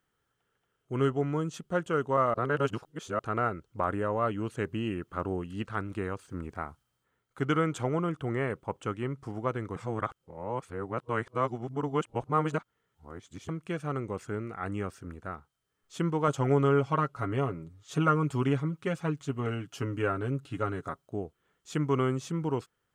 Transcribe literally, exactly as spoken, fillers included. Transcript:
오늘 본문 십팔 절과 나타난 마리아와 요셉이 바로 이 단계였습니다. 그들은 정혼을 통해 법적인 부부가 된 것이라 함께 사는 것은 아니었습니다. 신부가 정혼을 허락하면 신랑은 둘이 함께 살 집을 준비하는 기간을 갖고 신부는 신부로서